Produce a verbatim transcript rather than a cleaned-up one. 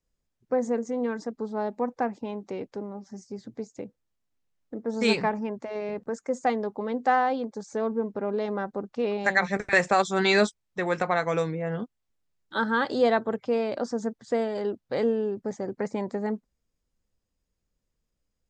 Pues el señor se puso a deportar gente, tú no sé si supiste. Empezó a Sí, sacar gente pues que está indocumentada y entonces se volvió un problema porque, sacar gente de Estados Unidos de vuelta para Colombia, ¿no? ajá, y era porque, o sea, se, se- el, el, pues el presidente se